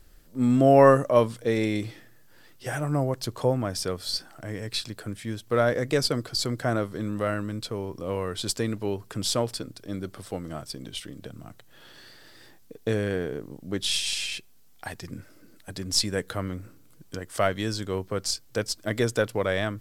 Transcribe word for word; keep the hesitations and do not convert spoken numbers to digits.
more of a, yeah, I don't know what to call myself. I actually confused, but I, I guess I'm c- some kind of environmental or sustainable consultant in the performing arts industry in Denmark, uh, which I didn't, I didn't see that coming like five years ago. But that's, I guess that's what I am.